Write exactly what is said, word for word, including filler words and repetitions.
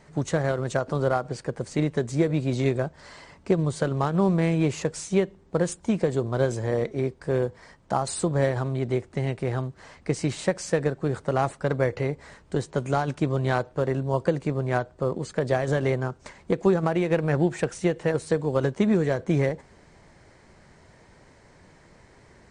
पूछा है और मैं चाहता हूँ ज़रा आप इसका तफसीली तज्ज़िया भी कीजिएगा कि मुसलमानों में ये शख्सियत परस्ती का जो मरज़ है, एक तासुब है, हम ये देखते हैं कि हम किसी शख्स से अगर कोई इख्तलाफ कर बैठे तो इस्तदलाल की बुनियाद पर, इल्म व अक़ल की बुनियाद पर उसका जायज़ा लेना, या कोई हमारी अगर महबूब शख्सियत है उससे कोई गलती भी हो जाती है